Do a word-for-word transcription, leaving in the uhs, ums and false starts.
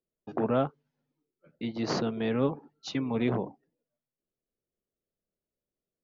gura igisomero kimuriho